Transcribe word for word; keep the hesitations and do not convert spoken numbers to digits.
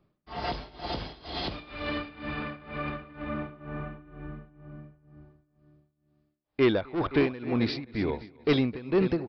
El ajuste en el municipio. El intendente